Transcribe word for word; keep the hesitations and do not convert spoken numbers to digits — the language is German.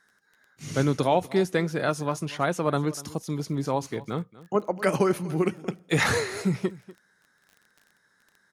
Wenn du drauf gehst, denkst du erst so, was ein Scheiß, aber dann willst du trotzdem wissen, wie es ausgeht, ne? Und ob geholfen wurde. Ja.